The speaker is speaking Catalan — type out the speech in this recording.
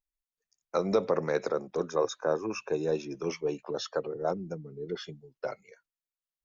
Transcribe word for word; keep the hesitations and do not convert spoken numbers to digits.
Han de permetre en tots els casos que hi hagi dos vehicles carregant de manera simultània.